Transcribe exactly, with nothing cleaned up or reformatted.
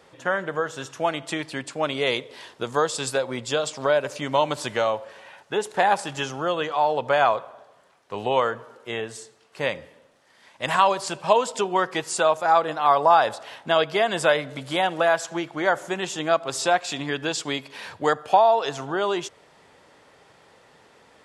Turn to verses twenty-two through twenty-eight, the verses that we just read a few moments ago. This passage is really all about the Lord is King and how it's supposed to work itself out in our lives. Now again, as I began last week, we are finishing up a section here this week where Paul is really